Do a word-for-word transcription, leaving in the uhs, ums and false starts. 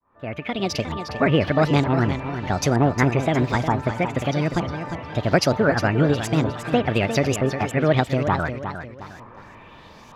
Character Cutting Edge Treatment. We're here for both men and women. Call two one zero, nine two seven, five five six six to schedule your appointment. Take a virtual tour of our newly expanded state-of-the-art surgery suite at riverwood healthcare dot org.